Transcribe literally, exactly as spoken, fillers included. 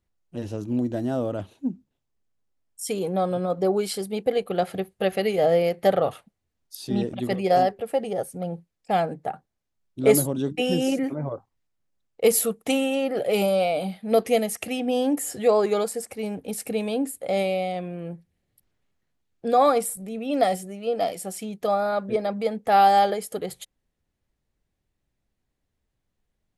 Esa es muy dañadora. Sí, no, no, no. The Witch es mi película fre- preferida de terror. Mi Sí, yo creo preferida que de preferidas. Me encanta. la Es mejor, yo creo que es la sutil, mejor. es sutil, eh, no tiene screamings. Yo odio los scream, screamings. em, no, es divina, es divina. Es así, toda bien ambientada. La historia es